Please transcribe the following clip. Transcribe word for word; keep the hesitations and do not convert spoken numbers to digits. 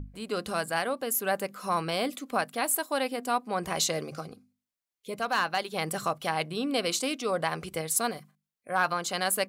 دید و تازه رو به صورت کامل تو پادکست خوره کتاب منتشر میکنیم. کتاب اولی که انتخاب کردیم نوشته جردن پیترسونه، روانشناس